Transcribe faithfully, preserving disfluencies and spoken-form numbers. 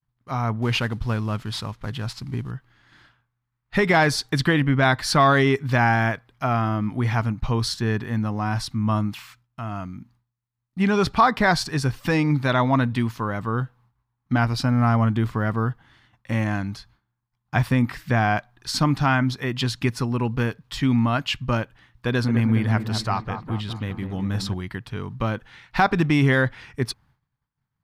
I uh, wish I could play Love Yourself by Justin Bieber. Hey guys, it's great to be back. Sorry that um, we haven't posted in the last month. Um, you know, this podcast is a thing that I want to do forever. Matheson and I want to do forever. And I think that sometimes it just gets a little bit too much, but that doesn't mean we'd have to stop it. We just maybe will miss a week or two. But happy to be here. It's